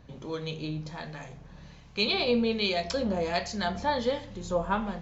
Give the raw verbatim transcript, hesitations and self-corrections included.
intoni eyithandayo. Ngenye imini yacinga yathi namhlanje ndizohamba